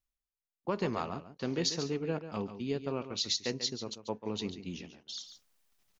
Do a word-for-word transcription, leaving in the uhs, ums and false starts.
Guatemala també celebra el Dia de la Resistència dels Pobles Indígenes.